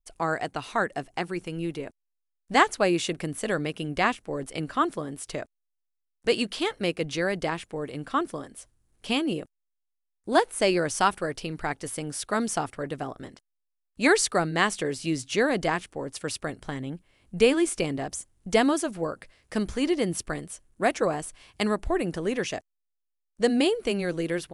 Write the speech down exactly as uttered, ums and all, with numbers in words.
are at the heart of everything you do. That's why you should consider making dashboards in Confluence too. But you can't make a Jira dashboard in Confluence, can you? Let's say you're a software team practicing Scrum software development. Your Scrum Masters use Jira dashboards for sprint planning, daily stand-ups, demos of work completed in sprints, retros, and reporting to leadership. The main thing your leaders